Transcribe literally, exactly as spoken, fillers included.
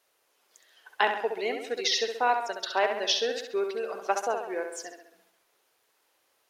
Ein Problem für die Schifffahrt sind treibende Schilfgürtel und Wasserhyazinthen.